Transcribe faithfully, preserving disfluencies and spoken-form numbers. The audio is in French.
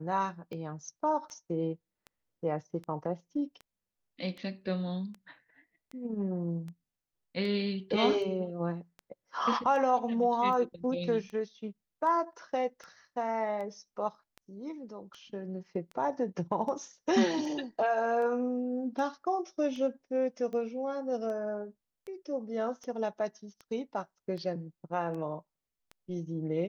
art et un sport, c'est c'est assez fantastique. Exactement. Hmm. Et toi, Et ouais. qu'est-ce que tu Alors fais d'habitude moi, de ton écoute, temps je suis pas très très sportive, donc je ne fais pas de danse. Euh, par contre, je peux te rejoindre euh, plutôt bien sur la pâtisserie parce que j'aime vraiment cuisiner.